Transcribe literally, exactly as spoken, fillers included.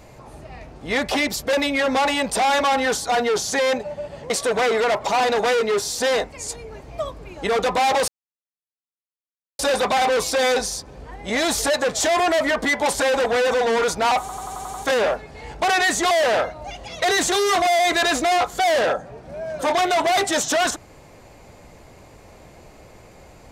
You keep spending your money and time on your on your sin, waste away. You're going to pine away in your sins. You know what the Bible says? The Bible says, you said the children of your people say the way of the Lord is not fair. But it is your, it is your way that is not fair. For when the righteous turns